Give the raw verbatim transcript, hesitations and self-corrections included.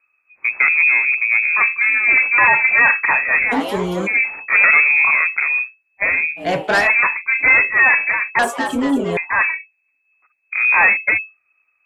É pra as pequenininhas.